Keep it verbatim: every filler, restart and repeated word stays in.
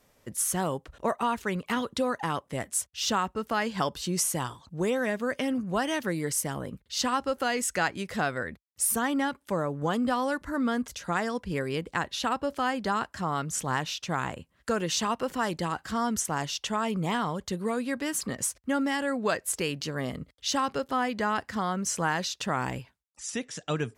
soap, or offering outdoor outfits, Shopify helps you sell. Wherever and whatever you're selling, Shopify's got you covered. Sign up for a one dollar per month trial period at shopify.com slash try. Go to shopify.com slash try now to grow your business, no matter what stage you're in. Shopify.com slash try. Six out of